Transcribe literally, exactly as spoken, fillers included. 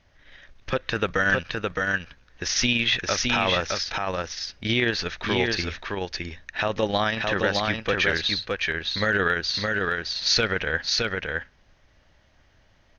Put to the burn, put to the burn. The siege, the of, siege Pallas, of Pallas, years of cruelty, years of cruelty, held the line, held to, the rescue line butchers, to rescue butchers, murderers, murderers, servitor, servitor.